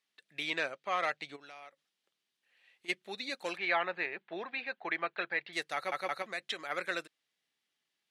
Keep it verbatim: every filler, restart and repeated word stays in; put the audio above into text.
டீன பாராட்டியுள்ளார். இப்புதிய கொள்கையானது பூர்வீக குடிமக்கள் பற்றிய தகவல் மற்றும் அவர்களது